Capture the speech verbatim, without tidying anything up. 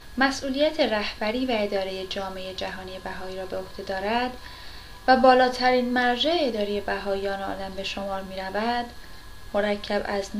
مسئولیت رهبری و اداره جامعه جهانی بهایی را به عهده دارد و بالاترین مرجع اداره بهاییان عالم به شمار می رود، مرکب از